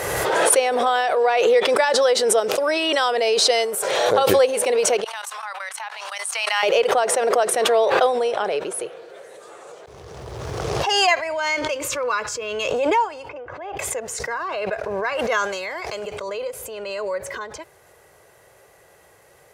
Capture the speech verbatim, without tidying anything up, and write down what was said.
Sam Hunt right here. Congratulations on three nominations. Thank Hopefully you. He's going to be taking home some hardware. It's happening Wednesday night, eight o'clock, seven o'clock Central, only on A B C. Hey everyone, thanks for watching. You know, you can click subscribe right down there and get the latest C M A Awards content.